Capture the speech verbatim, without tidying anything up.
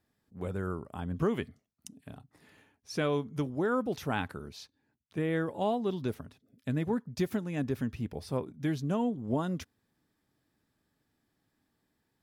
whether I'm improving. Yeah. So the wearable trackers, they're all a little different, and they work differently on different people. So there's no one